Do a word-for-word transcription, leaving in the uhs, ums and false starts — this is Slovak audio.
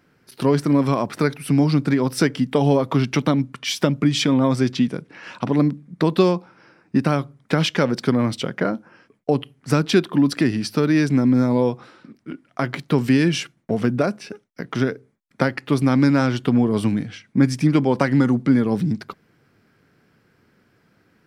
z trojstranového abstraktu sú možno tri odseky toho, akože čo tam, či tam prišiel naozaj čítať. A podľa mňa toto je tá ťažká vec, ktorá nás čaká. Od začiatku ľudskej histórie znamenalo, ak to vieš povedať, akože, tak to znamená, že tomu rozumieš. Medzi tým to bolo takmer úplne rovnítko.